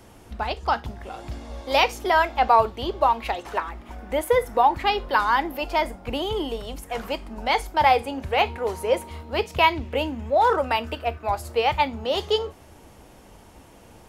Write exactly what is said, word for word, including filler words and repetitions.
by cotton cloth. Let's learn about the bonsai plant. This is bonsai plant which has green leaves with mesmerizing red roses which can bring more romantic atmosphere and making